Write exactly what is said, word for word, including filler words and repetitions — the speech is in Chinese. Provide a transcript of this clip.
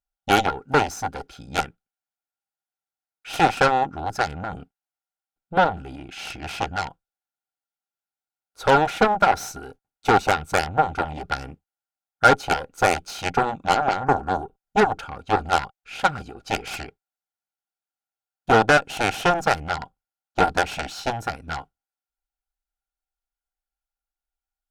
也有类似的体验。世生如在梦，梦里时是闹。从生到死，就像在梦中一般，而且在其中忙忙碌碌，又吵又闹，煞有介事。有的是身在闹，有的是心在闹。